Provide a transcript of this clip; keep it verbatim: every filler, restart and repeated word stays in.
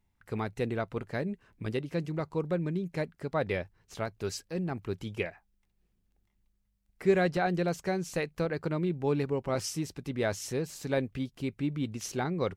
Kematian dilaporkan menjadikan jumlah korban meningkat kepada seratus enam puluh tiga. Kerajaan jelaskan sektor ekonomi boleh beroperasi seperti biasa selain P K P B di Selangor